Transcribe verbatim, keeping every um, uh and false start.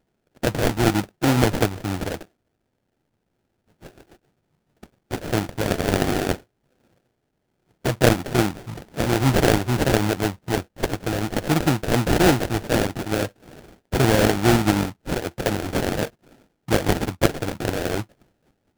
that I agree with almost everything you said. I think that, uh, I don't think, I mean, he's saying, he's saying that there's just, I think he's understood to say that the, to a reading sort of tendency that, that was the better of the